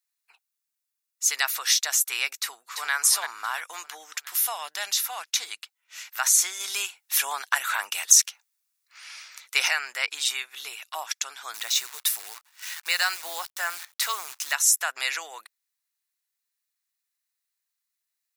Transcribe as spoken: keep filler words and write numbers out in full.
Sina första steg tog hon en sommar ombord på faderns fartyg, Vasili från Arkhangelsk. Det hände i juli artonhundratjugotvå, medan båten, tungt lastad med råg